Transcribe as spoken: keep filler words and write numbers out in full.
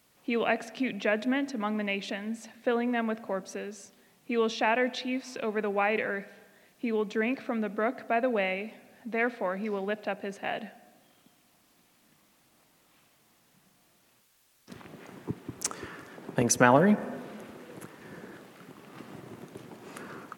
He will execute judgment among the nations, filling them with corpses. He will shatter chiefs over the wide earth. He will drink from the brook by the way. Therefore he will lift up his head. Thanks, Mallory.